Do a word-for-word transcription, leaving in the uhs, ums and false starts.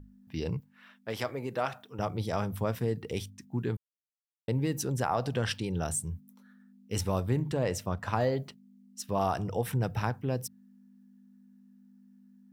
Weil ich habe mir gedacht und habe mich auch im Vorfeld echt gut informiert, wenn wir jetzt unser Auto da stehen lassen, es war Winter, es war kalt, es war ein offener Parkplatz.